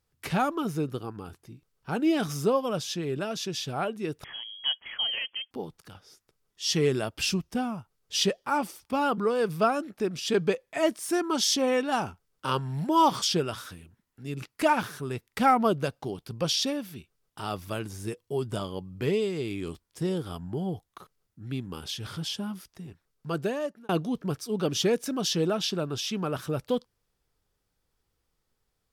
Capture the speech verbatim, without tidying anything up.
כמה זה דרמטי? אני אחזור על השאלה ששאלתי את פודקאסט. שאלה פשוטה, שאף פעם לא הבנתם שבעצם השאלה, המוח שלכם נלקח לכמה דקות בשבי, אבל זה עוד הרבה יותר עמוק ממה שחשבתם. מדעי ההתנהגות מצאו גם שעצם השאלה של אנשים על החלטות